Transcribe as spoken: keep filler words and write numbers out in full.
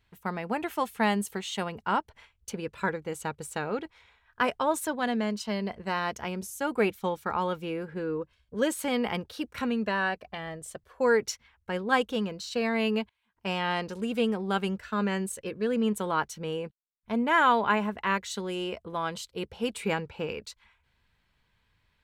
for my wonderful friends for showing up to be a part of this episode. I also want to mention that I am so grateful for all of you who listen and keep coming back and support by liking and sharing and leaving loving comments. It really means a lot to me. And now I have actually launched a Patreon page.